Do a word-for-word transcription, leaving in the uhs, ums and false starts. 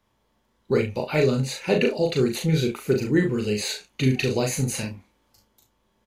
Rainbow Islands had to alter its music for the re-release due to licensing.